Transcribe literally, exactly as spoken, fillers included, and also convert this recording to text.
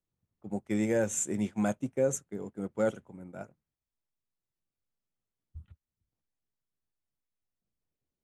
como que digas enigmáticas o que, o que me puedas recomendar.